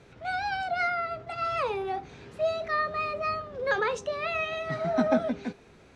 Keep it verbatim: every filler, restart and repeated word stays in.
Meron, meron, si Kamezang, no, mas